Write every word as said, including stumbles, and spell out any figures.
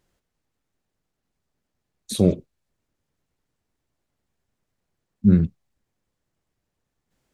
そう。うん。